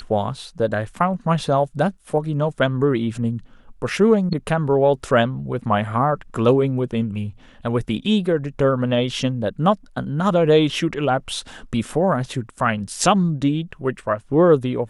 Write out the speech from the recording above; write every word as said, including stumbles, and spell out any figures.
fact was that I found myself that foggy November evening pursuing the Camberwell tram with my heart glowing within me, and with the eager determination that not another day should elapse before I should find some deed which was worthy of